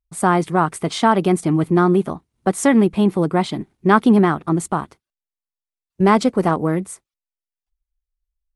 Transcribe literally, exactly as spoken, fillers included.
sized rocks that shot against him with non-lethal, but certainly painful aggression, knocking him out on the spot. Magic without words?